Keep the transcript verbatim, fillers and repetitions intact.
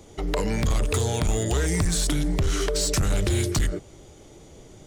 I'm not gonna waste it, stranded.